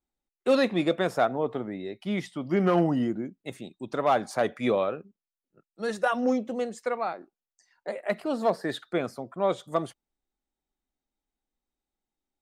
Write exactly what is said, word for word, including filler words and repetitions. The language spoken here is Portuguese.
eu dei comigo a pensar no outro dia que isto de não ir, enfim, o trabalho sai pior, mas dá muito menos trabalho. Aqueles de vocês que pensam que nós vamos